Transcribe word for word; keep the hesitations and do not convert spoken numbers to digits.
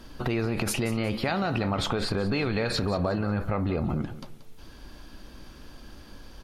Языки окисления океана для морской среды являются глобальными проблемами.